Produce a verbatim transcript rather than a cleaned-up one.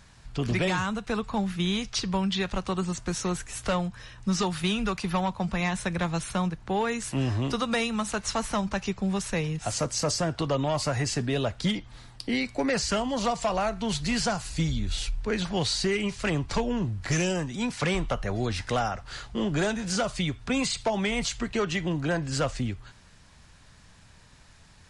Tudo bem? Obrigada pelo convite, bom dia para todas as pessoas que estão nos ouvindo ou que vão acompanhar essa gravação depois. Uhum. Tudo bem, uma satisfação estar aqui com vocês. A satisfação é toda nossa recebê-la aqui e começamos a falar dos desafios, pois você enfrentou um grande, enfrenta até hoje, claro, um grande desafio, principalmente porque eu digo um grande desafio.